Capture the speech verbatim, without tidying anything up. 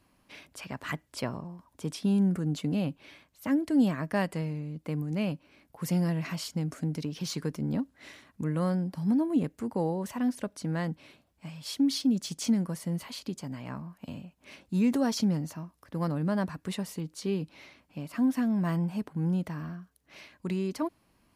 제가 봤죠. 제 지인분 중에 쌍둥이 아가들 때문에 고생을 하시는 분들이 계시거든요. 물론 너무너무 예쁘고 사랑스럽지만 심신이 지치는 것은 사실이잖아요. 예. 일도 하시면서 그동안 얼마나 바쁘셨을지 예, 상상만 해봅니다. 우리 청